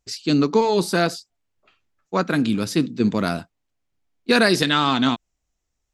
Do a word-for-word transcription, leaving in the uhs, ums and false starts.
exigiendo cosas. Juega tranquilo, hacé tu temporada. Y ahora dice, no, no.